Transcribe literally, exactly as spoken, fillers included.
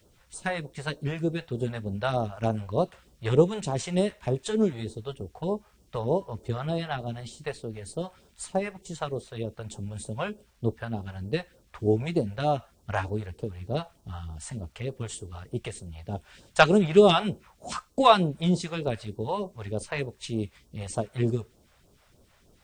사회복지사 일 급에 도전해본다라는 것, 여러분 자신의 발전을 위해서도 좋고 또 변화해 나가는 시대 속에서 사회복지사로서의 어떤 전문성을 높여나가는데 도움이 된다라고 이렇게 우리가 생각해 볼 수가 있겠습니다. 자, 그럼 이러한 확고한 인식을 가지고 우리가 사회복지사 일 급